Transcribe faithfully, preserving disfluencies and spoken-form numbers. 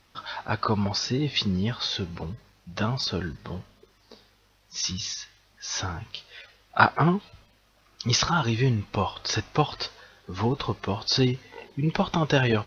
à commencer et finir ce bond d'un seul bond. six, cinq. À un, il sera arrivé une porte. Cette porte, votre porte, c'est une porte intérieure.